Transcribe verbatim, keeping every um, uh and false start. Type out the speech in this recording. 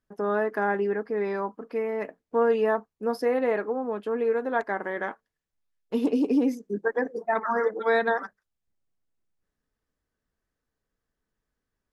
todo de cada libro que veo, porque podría, no sé, leer como muchos libros de la carrera y siento que sería muy buena.